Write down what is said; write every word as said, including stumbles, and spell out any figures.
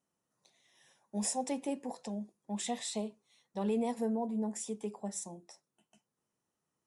On s'entêtait pourtant, on cherchait, dans l'énervement d'une anxiété croissante.